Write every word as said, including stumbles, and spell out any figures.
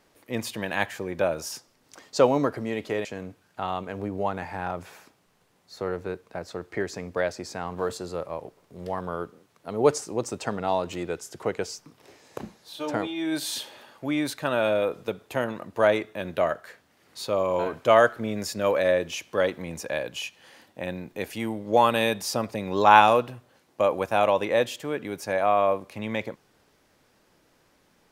instrument actually does. So when we're communicating um, and we want to have sort of it, that sort of piercing, brassy sound versus a, a warmer, I mean, what's what's the terminology that's the quickest? So term? we use we use kind of the term bright and dark. So okay. dark means no edge, bright means edge. And if you wanted something loud but without all the edge to it, you would say, oh, can you make it